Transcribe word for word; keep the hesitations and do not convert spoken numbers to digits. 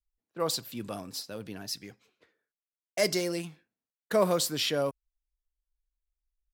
Throw us a few bones. That would be nice of you. Ed Daly, co-host of the show.